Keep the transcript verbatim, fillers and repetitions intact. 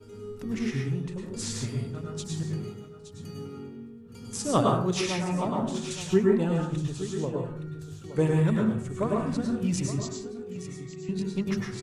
the machine until it stayed on its way. The sun was shining almost straight down into the slope. Van Halen forgot his uneasiness, his interest.